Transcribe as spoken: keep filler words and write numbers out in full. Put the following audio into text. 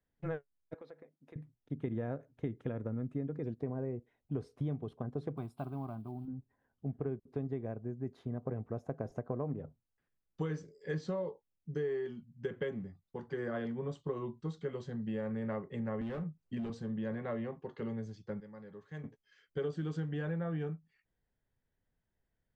Una cosa que, que- que quería, que, que la verdad no entiendo, que es el tema de los tiempos. ¿Cuánto se puede estar demorando un, un producto en llegar desde China, por ejemplo, hasta acá, hasta Colombia? Pues eso del- depende, porque hay algunos productos que los envían en, av- en avión y los envían en avión porque los necesitan de manera urgente. Pero si los envían en avión,